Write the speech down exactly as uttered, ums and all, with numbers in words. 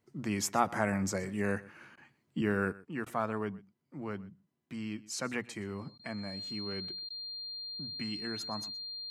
these thought patterns that your your your father would would be subject to, and that he would be irresponsible